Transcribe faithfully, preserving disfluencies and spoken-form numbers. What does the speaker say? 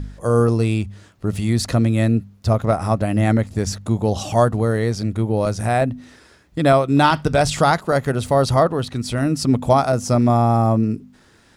early reviews coming in talk about how dynamic this Google hardware is, and Google has had, you know, not the best track record as far as hardware is concerned. Some uh, some um,